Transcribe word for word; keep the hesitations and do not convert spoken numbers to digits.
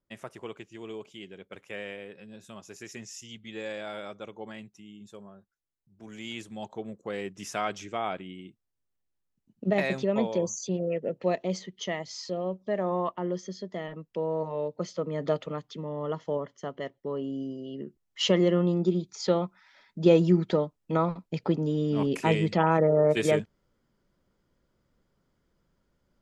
E infatti quello che ti volevo chiedere, perché eh, insomma, se sei sensibile a- ad argomenti, insomma, bullismo o comunque disagi vari, Beh, è un effettivamente po'... sì, può- è successo, però allo stesso tempo questo mi ha dato un attimo la forza per poi scegliere un indirizzo di aiuto, no? E quindi Ok, aiutare sì, gli sì. altri